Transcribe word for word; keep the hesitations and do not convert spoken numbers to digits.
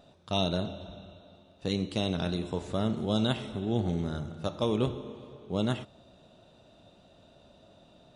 قال فإن كان عليه خفان ونحوهما، فقوله ونحو